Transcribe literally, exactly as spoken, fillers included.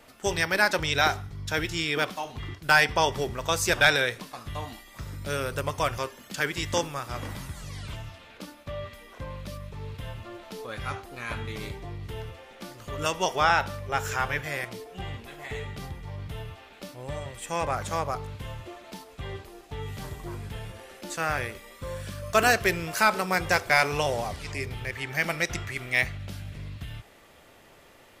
พวกนี้ไม่น่าจะมีละใช้วิธีแบบต้มไดเป่าผมแล้วก็เสียบได้เลยปั่นต้มเออแต่เมื่อก่อนเขาใช้วิธีต้มมาครับสวยครับงามดีแล้วบอกว่าราคาไม่แพงอืมไม่แพงโอ้ชอบอะชอบอะใช่ก็น่าจะเป็นคราบน้ำมันจากการหล่อพี่ตินในพิมพ์ให้มันไม่ติดพิมพ์ไง